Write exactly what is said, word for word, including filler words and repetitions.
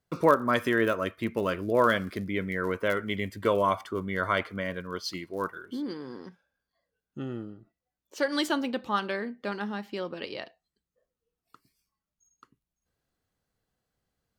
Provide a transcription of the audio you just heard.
support my theory that like people like Lauren can be Ymir without needing to go off to Ymir High Command and receive orders. Hmm. Hmm. Certainly something to ponder. Don't know how I feel about it yet.